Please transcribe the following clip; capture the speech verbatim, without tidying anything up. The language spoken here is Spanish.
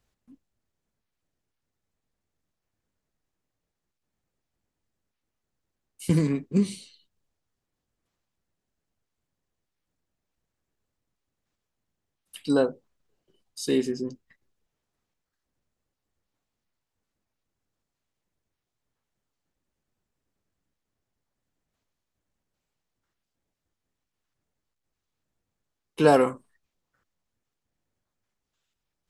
Claro, sí, sí, sí. Claro,